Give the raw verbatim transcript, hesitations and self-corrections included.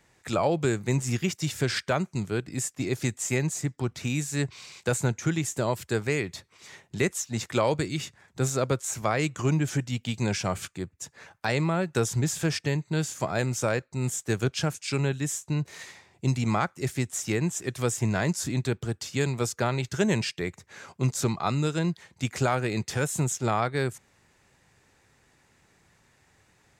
glaube, wenn sie richtig verstanden wird, ist die Effizienzhypothese das Natürlichste auf der Welt. Letztlich glaube ich, dass es aber zwei Gründe für die Gegnerschaft gibt. Einmal das Missverständnis, vor allem seitens der Wirtschaftsjournalisten, in die Markteffizienz etwas hinein zu interpretieren, was gar nicht drinnen steckt. Und zum anderen die klare Interessenslage